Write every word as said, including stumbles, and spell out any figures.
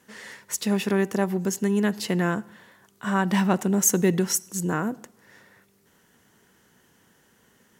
z čehož Rory teda vůbec není nadšená a dává to na sobě dost znát.